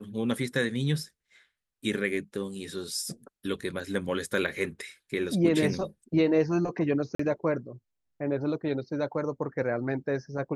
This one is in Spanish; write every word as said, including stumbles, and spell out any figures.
una fiesta de niños y reggaetón, y eso es lo que más le molesta a la gente, que lo Y en eso, escuchen. y en eso es lo que yo no estoy de acuerdo. En eso es lo que yo no estoy de acuerdo porque realmente es esa